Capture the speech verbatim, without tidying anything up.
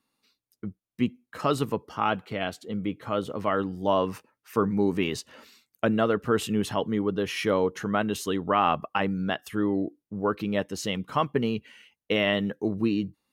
because of a podcast and because of our love for movies. Another person who's helped me with this show tremendously, Rob, I met through working at the same company, and we